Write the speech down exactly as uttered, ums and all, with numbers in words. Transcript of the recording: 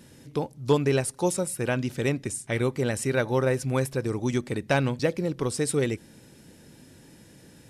donde las cosas serán diferentes. Agregó que en la Sierra Gorda es muestra de orgullo queretano, ya que en el proceso electoral